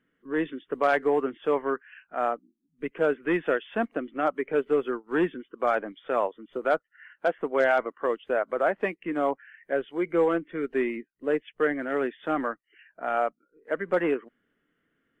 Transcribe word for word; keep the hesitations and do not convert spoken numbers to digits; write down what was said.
reasons to buy gold and silver uh, because these are symptoms, not because those are reasons to buy themselves. And so that's, that's the way I've approached that. But I think, you know, as we go into the late spring and early summer, uh, everybody is